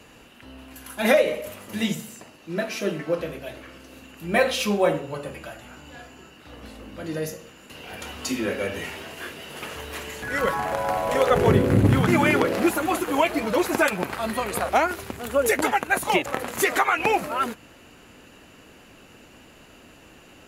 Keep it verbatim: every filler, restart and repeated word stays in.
And hey, please make sure you water the garden. Make sure you water the garden. What did I say? Till the garden. Iwe, Iwe Kapori. Iwe, Iwe, you're supposed to be working with the Usta. I'm sorry, sir. Huh? I'm sorry. Jay, come on, let's go. Jay, come on, move. Um,